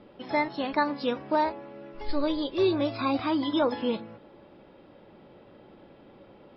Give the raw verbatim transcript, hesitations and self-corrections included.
三天刚结婚，所以玉梅才胎已有孕。